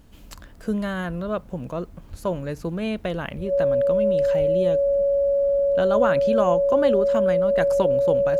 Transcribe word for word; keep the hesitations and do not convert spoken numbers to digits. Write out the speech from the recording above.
คืองานแล้วแบบผมก็ส่งเรซูเม่ไปหลายที่แต่มันก็ไม่มีใครเรียกแล้วระหว่างที่รอก็ไม่รู้ทำอะไรนอกจากส่งส่งไป